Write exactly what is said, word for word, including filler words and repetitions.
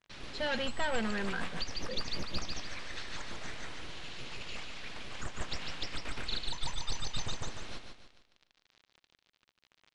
Che, ahorita, bueno, me mata. Sí.